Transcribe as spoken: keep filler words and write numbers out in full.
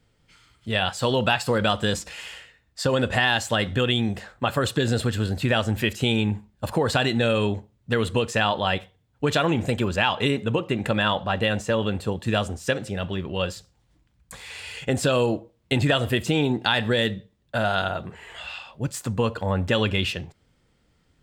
Yeah, so a little backstory about this. So in the past, like building my first business, which was in two thousand fifteen, of course, I didn't know there was books out, like, which I don't even think it was out. It, the book didn't come out by Dan Sullivan until two thousand seventeen, I believe it was. And so in two thousand fifteen, I had read, um, what's the book on delegation?